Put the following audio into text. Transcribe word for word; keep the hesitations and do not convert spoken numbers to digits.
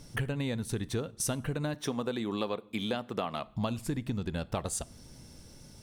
ഘടനയനുസരിച്ച് സംഘടനാ ചുമതലയുള്ളവർ ഇല്ലാത്തതാണ് മത്സരിക്കുന്നതിന് തടസ്സം.